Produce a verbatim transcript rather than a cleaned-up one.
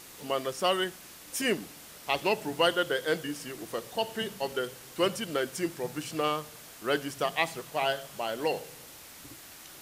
Omanasari team has not provided the N D C with a copy of the twenty nineteen provisional register as required by law.